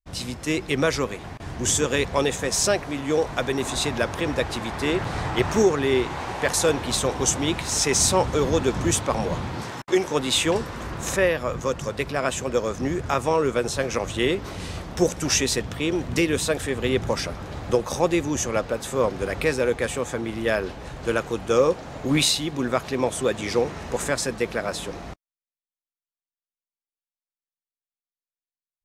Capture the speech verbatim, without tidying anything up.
L'activité est majorée. Vous serez en effet cinq millions à bénéficier de la prime d'activité et pour les personnes qui sont au SMIC, c'est cent euros de plus par mois. Une condition, faire votre déclaration de revenus avant le vingt-cinq janvier pour toucher cette prime dès le cinq février prochain. Donc rendez-vous sur la plateforme de la Caisse d'allocation familiale de la Côte d'Or ou ici, boulevard Clémenceau à Dijon, pour faire cette déclaration.